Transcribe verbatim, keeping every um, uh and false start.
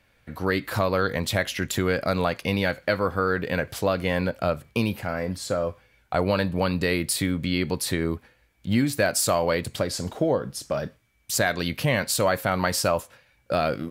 Great color and texture to it, unlike any I've ever heard in a plugin of any kind. So I wanted one day to be able to use that saw wave to play some chords, but sadly you can't. So I found myself uh,